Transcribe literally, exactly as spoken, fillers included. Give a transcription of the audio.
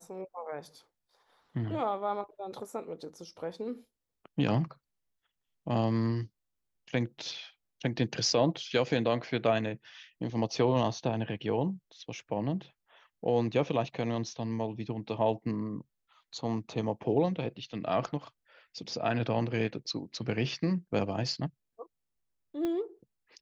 hast du wohl recht. Ja. Ja, war mal wieder interessant mit dir zu sprechen. Ja, ähm, klingt, klingt interessant. Ja, vielen Dank für deine Informationen aus deiner Region. Das war spannend. Und ja, vielleicht können wir uns dann mal wieder unterhalten zum Thema Polen. Da hätte ich dann auch noch so das eine oder andere dazu zu berichten. Wer weiß, ne? Mhm.